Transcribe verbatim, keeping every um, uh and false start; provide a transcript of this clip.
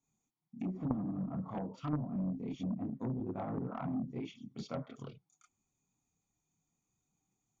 These phenomena are called tunnel ionization and over-the-barrier ionization, respectively.